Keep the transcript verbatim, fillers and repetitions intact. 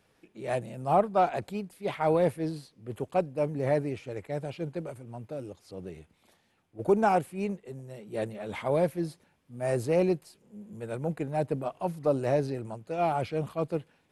يعني النهارده اكيد في حوافز بتقدم لهذه الشركات عشان تبقى في المنطقه الاقتصاديه، وكنا عارفين ان يعني الحوافز ما زالت من الممكن انها تبقى افضل لهذه المنطقه عشان خاطر